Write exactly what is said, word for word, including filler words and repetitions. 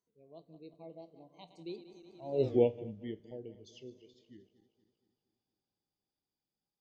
You're welcome to be a part of that. You don't have to be. Always welcome to be a part of the service here.